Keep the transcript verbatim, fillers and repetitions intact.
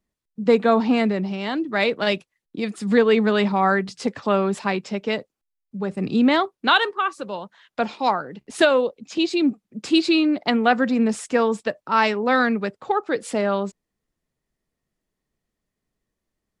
they go hand in hand, right? Like it's really, really hard to close high ticket with an email. Not impossible, but hard. So teaching, teaching and leveraging the skills that I learned with corporate sales